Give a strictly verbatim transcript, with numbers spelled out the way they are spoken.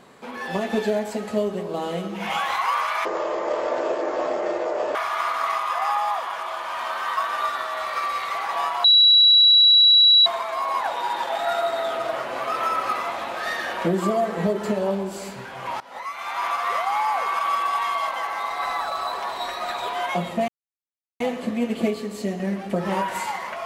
Michael Jackson clothing line. Resort hotels. A fan communication center, perhaps.